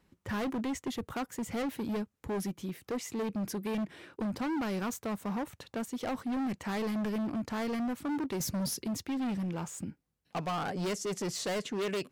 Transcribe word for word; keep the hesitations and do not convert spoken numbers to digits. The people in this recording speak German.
Thai-buddhistische Praxis helfe ihr, positiv durchs Leben zu gehen, und Thongbay Rasdorfer hofft, dass sich auch junge Thailänderinnen und Thailänder vom Buddhismus inspirieren lassen. Aber jetzt ist es sehr schwierig,